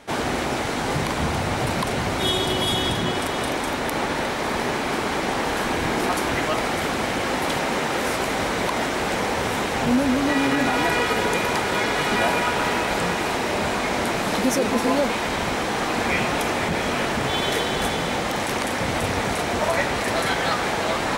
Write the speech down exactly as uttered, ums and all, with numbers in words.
Geser, geser.